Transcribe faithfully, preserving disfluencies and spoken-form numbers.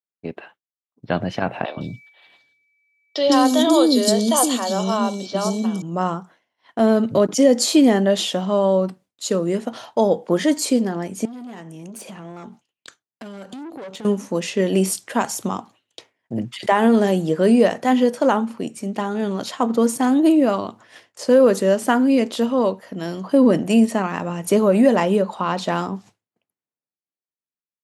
对的，让他下台吗？对呀，但是我觉得下台的话比较难吧。嗯，我记得去年的时候九月份哦，不是去年了，已经是两年前了。呃，英国政府是 Liz Truss 嘛，嗯。只担任了一个月，但是特朗普已经担任了差不多三个月了。所以我觉得三个月之后可能会稳定下来吧，结果越来越夸张。